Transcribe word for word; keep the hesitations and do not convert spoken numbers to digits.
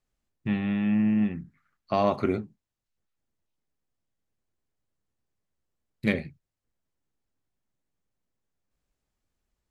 음, 아, 그래요? 네.